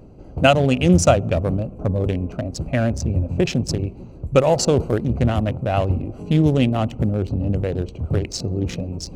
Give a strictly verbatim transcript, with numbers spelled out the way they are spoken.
not only inside government, promoting transparency and efficiency, but also for economic value, fueling entrepreneurs and innovators to create solutions